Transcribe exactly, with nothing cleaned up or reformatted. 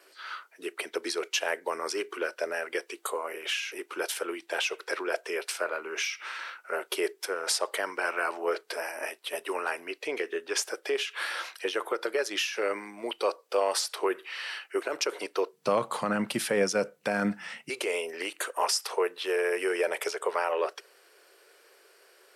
Egyébként a bizottságban az épületenergetika és épületfelújítások területért felelős két szakemberrel volt egy, egy online meeting, egy egyeztetés, és gyakorlatilag ez is mutatta azt, hogy ők nem csak nyitottak, hanem kifejezetten igénylik azt, hogy jöjjenek ezek a vállalati